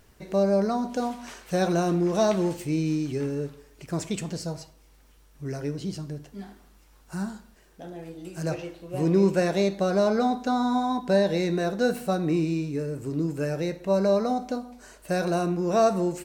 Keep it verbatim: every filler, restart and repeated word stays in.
Paul l'entend faire l'amour à vos filles. Les conscrits chantaient ça aussi. Vous l'avez aussi sans doute. Non. Hein? Alors, vous nous verrez pas là longtemps, père et mère de famille, vous nous verrez pas là longtemps, faire l'amour à vos filles.